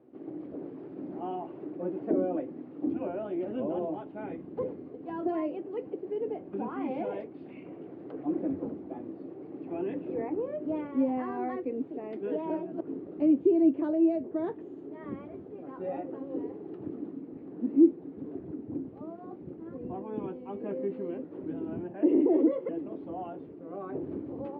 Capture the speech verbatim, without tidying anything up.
Oh, or is it too early? Too early, it hasn't oh. done much, hey? Yeah, I was like, it's, like, it's a bit a bit There's quiet. A I'm going to call Spanish. Spanish? You reckon? Yeah. Yeah, um, I reckon so. Yeah. Any see any colour yet, Brooks? No, I didn't see that yeah. one somewhere. oh, I thought it was Uncle Fisherman. We don't know. Yeah, it's not size. It's alright.